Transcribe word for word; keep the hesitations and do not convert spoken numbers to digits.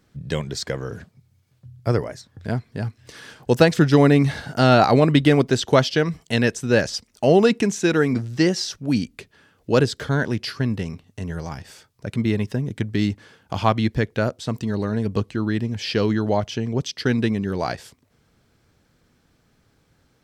don't discover otherwise. Yeah, yeah. Well, thanks for joining. Uh, I want to begin with this question, and it's this. Only considering this week, what is currently trending in your life? That can be anything. It could be a hobby you picked up, something you're learning, a book you're reading, a show you're watching. What's trending in your life?